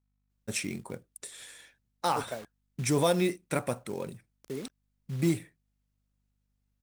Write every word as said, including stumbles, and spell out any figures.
cinque. A. Ok. Giovanni Trapattoni. Sì. B.